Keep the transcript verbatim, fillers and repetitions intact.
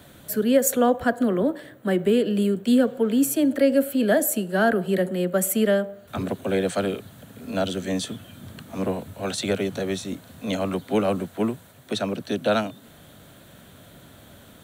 Suria slop hatnolo, mai be liuti a polícia entrega fila cigarro hirakne basira. Amro kolere fare narzo vensu. Amro hol cigarro ya tabesi ni hol pulu hol pulu. Pois amro tu darang